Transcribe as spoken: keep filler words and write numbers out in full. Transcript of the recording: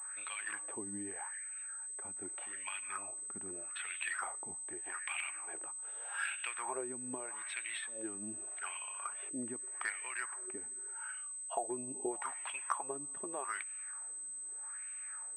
뭔가 일터 위에 가득히 많은 그런 절기가 꼭 되길 바랍니다. 더더구나 연말 이천이십 년 어, 힘겹게 어렵게 혹은 어두컴컴한 터널을